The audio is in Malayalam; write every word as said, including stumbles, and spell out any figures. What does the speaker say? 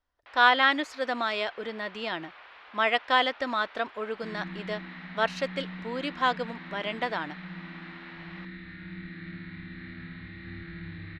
കാലാനുസൃതമായ ഒരു നദിയാണ്. മഴക്കാലത്ത് മാത്രം ഒഴുകുന്ന ഇത് വർഷത്തിൽ ഭൂരിഭാഗവും വരണ്ടതാണ്.